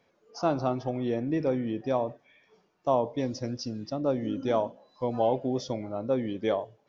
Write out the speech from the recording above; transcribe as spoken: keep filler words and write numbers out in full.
擅长从严厉的语调到变成紧张的语调和毛骨悚然的语调。